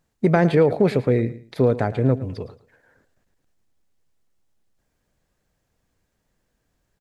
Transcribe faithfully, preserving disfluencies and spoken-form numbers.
一般只有护士会做打针的工作。